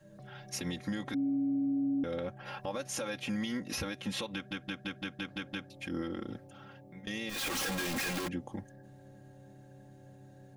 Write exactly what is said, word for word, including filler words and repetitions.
C'est limite mieux que. Euh, en fait, ça va être une mine, ça va être une sorte de de de de de de de de de que, mais sur le thème de Nintendo du coup.